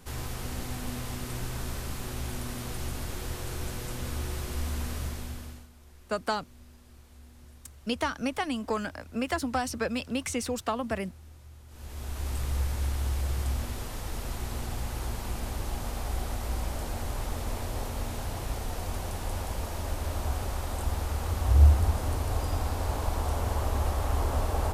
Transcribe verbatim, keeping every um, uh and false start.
Tota, mitä, mitä, niin kun, mitä sun päässä, mi, miksi susta alun perin